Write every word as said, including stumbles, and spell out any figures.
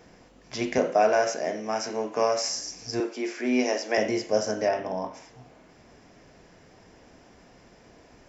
Jacob Ballas and Masagos Zulkifli has met this person that I know of